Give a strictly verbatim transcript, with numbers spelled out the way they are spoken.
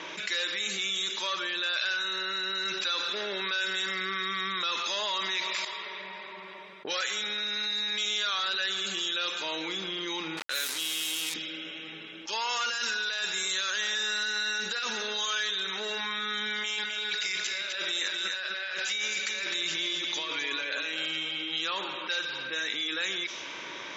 به قبل أن تقوم من مقامك وإني عليه لقوي أمين قال الذي عنده علم من الكتاب آتيك به قبل أن يرتد إليك